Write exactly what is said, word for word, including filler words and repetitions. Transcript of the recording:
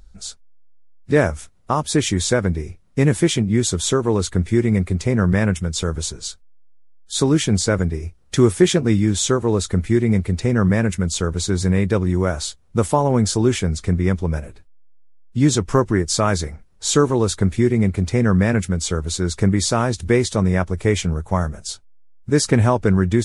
Dev, Ops Issue seventy, Inefficient Use of Serverless Computing and Container Management Services. Solution seventy, to efficiently use serverless computing and container management services in A W S, the following solutions can be implemented. Use appropriate sizing. Serverless computing and container management services can be sized based on the application requirements. This can help in reducing